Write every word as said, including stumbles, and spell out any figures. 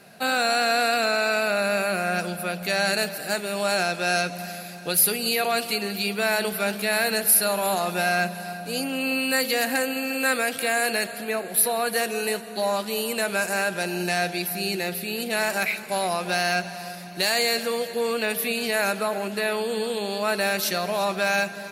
فكانت أبوابا وسيرت الجبال فكانت سرابا إن جهنم كانت مرصادا للطاغين مآبا لابثين فيها أحقابا لا يذوقون فيها بردا ولا شرابا